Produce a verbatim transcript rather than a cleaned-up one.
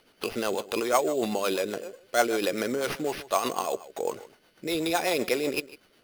neuvotteluja uumoillen pälyilemme myös mustaan aukkoon. Niin ja Enkelin